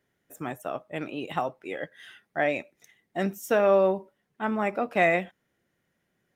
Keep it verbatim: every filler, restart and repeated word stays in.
myself and eat healthier, right? And so I'm like, okay,